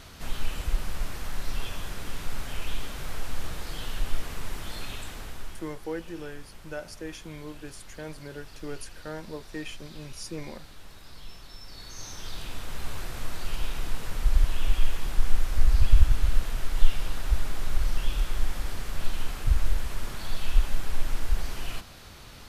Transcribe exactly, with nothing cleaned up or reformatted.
To avoid delays, that station moved its transmitter to its current location in Seymour.